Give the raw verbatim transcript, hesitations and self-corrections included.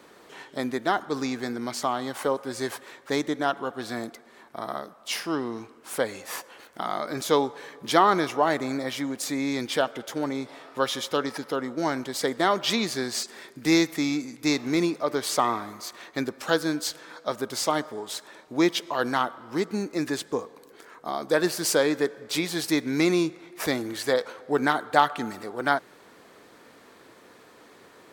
and did not believe in the Messiah felt as if they did not represent uh, true faith. Uh, and so John is writing, as you would see in chapter twenty, verses thirty through thirty-one, to say, now Jesus did the did many other signs in the presence of the disciples, which are not written in this book. Uh, that is to say that Jesus did many things that were not documented, were not